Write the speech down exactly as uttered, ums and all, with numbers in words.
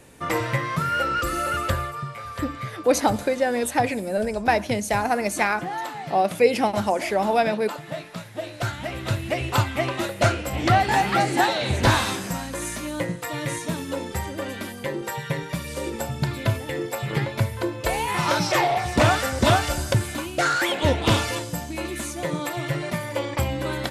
我想推荐那个菜市里面的那个麦片虾，它那个虾，呃，非常的好吃，然后外面会。